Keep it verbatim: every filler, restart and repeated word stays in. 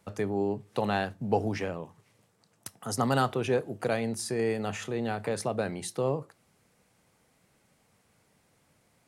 to ne, bohužel. Znamená to, že Ukrajinci našli nějaké slabé místo,